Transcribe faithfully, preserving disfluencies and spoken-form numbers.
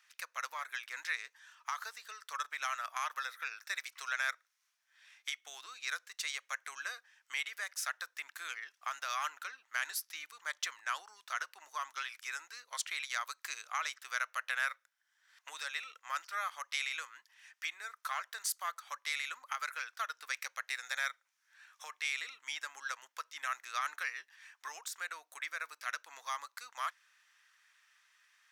பாதிக்கப்படுவார்கள் என்று அகதிகள் தொடர்பிலான ஆர்வலர்கள் தெரிவித்துள்ளனர். இப்போது இரத்து செய்யப்பட்டுள்ள மெடிவேக் சட்டத்தின் கீழ் அந்த ஆண்கள் மனுஸ்தீவு மற்றும் நௌரு தடுப்பு முகாம்களில் இருந்து ஆஸ்திரேலியாவுக்கு அழைத்து வரப்பட்டனர். முதலில் மந்த்ரா ஹோட்டலிலும் பின்னர் கால்டன் ஸ்பாக் ஹோட்டலிலும் அவர்கள் தடுத்து வைக்கப்பட்டிருந்தனர். ஹோட்டலில் மீதமுள்ள முப்பத்தி நான்கு ஆண்கள் புரோட்ஸ்மெடோ குடிவரவு தடுப்பு முகாமுக்கு மா